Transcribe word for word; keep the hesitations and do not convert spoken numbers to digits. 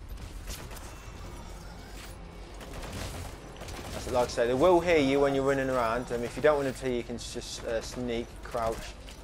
Like I say, they will hear you when you're running around, and if you don't want them to, you can just uh, sneak, crouch,